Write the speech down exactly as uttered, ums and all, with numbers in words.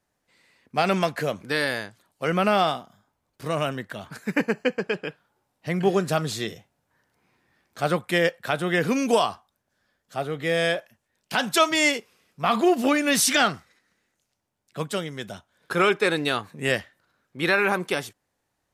많은 만큼 네. 얼마나 불안합니까? 행복은 잠시 가족의 가족의 흠과 가족의 단점이 마구 보이는 시간 걱정입니다. 그럴 때는요. 예. 미라를 함께 하십시오.